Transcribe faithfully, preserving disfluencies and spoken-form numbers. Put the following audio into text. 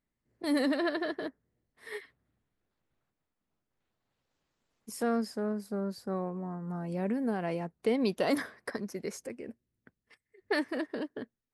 そうそうそうそう。まあまあ、やるならやって、みたいな感じでしたけど。